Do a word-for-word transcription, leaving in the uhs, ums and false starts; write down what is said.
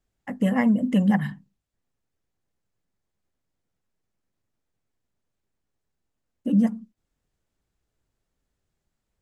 À, tiếng Anh lẫn tiếng Nhật à? Tiếng Nhật.